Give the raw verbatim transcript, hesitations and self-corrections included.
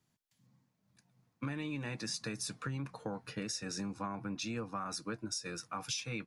Many United States Supreme Court cases involving Jehovah's Witnesses have shaped